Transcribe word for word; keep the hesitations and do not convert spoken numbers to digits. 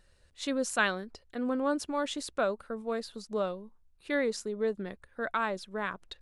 She was silent, and when once more she spoke, her voice was low, curiously rhythmic, her eyes rapt.